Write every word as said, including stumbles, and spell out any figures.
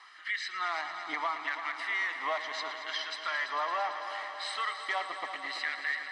Написано Евангелие от Матфея, двадцать шестая глава, с сорок пятого по пятидесятый.